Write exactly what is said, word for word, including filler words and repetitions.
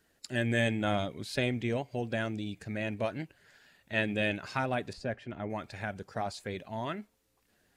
And then uh, same deal, hold down the command button and then highlight the section I want to have the crossfade on.